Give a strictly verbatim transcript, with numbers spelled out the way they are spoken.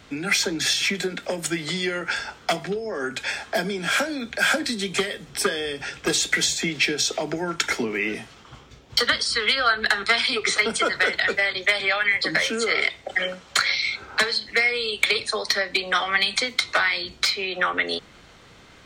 Nursing Student of the Year award. I mean, how how did you get uh, this prestigious award, Chloe? It's a bit surreal. I'm, I'm very excited about it. I'm very, very honoured about sure. it. Um, I was very grateful to have been nominated by two nominees.